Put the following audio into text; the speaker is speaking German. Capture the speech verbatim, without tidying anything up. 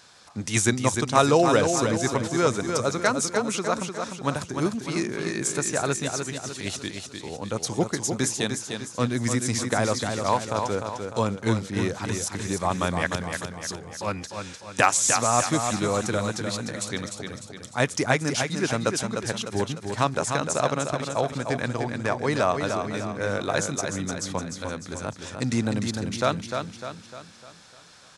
Und die sind die noch sind total low-res, so wie sie von früher sind. Also ganz also komische Sachen. Sachen. Und man dachte, irgendwie ist das hier alles nicht so richtig richtig. So. Und dazu ruckelt es ein bisschen. Und irgendwie sieht es nicht so geil aus, wie ich gehofft hatte. Und irgendwie hatte ich das Gefühl, wir waren mal mehr gemacht. So. Und das war für viele Leute dann natürlich ein extremes Problem. Als die eigenen Spiele dann dazu gepatcht wurden, kam das Ganze aber natürlich auch mit den Änderungen in der Euler, also in den äh, License Agreements von äh, Blizzard, in denen dann nämlich drin stand,